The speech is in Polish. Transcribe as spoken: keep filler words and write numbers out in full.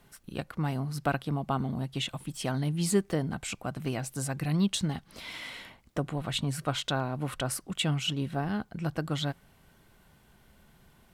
jak mają z Barackiem Obamą jakieś oficjalne wizyty, na przykład wyjazdy zagraniczne. To było właśnie zwłaszcza wówczas uciążliwe, dlatego że